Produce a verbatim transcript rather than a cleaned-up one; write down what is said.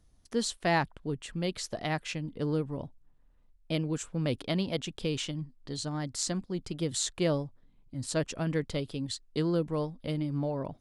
This fact which makes the action illiberal, and which will make any education designed simply to give skill in such undertakings illiberal and immoral.